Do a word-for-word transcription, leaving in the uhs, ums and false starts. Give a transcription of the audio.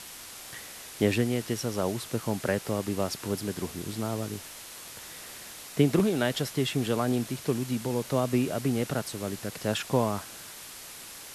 Neženiete sa za úspechom preto, aby vás, povedzme, druhí uznávali? Tým druhým najčastejším želaním týchto ľudí bolo to, aby, aby nepracovali tak ťažko a